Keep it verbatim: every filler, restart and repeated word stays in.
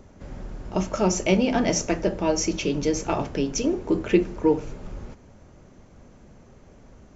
of course any unexpected policy changes out of Beijing could crimp growth